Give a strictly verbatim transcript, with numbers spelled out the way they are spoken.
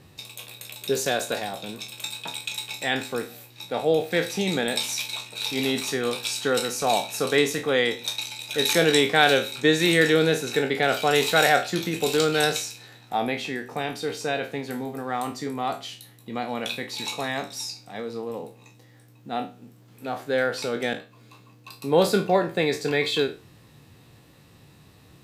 this has to happen. And for the whole fifteen minutes, you need to stir the salt. So basically, it's going to be kind of busy here doing this. It's going to be kind of funny. Try to have two people doing this. Uh, make sure your clamps are set. If things are moving around too much, you might want to fix your clamps. I was a little not enough there. So again, the most important thing is to make sure